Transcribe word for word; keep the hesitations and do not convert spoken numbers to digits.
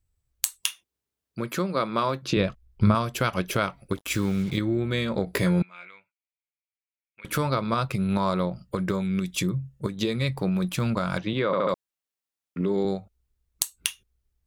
Muchungwa ma ochiek ma ochwak ochwak ochung' i ume okemo malo. Muchungwa ma king'olo odong' nuchu ojenge kuom muchungwa ariyo. Lo